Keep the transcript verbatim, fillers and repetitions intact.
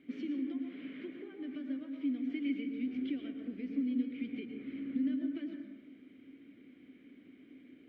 Si longtemps, pourquoi ne pas avoir financé les études qui auraient prouvé son innocuité? Nous n'avons pas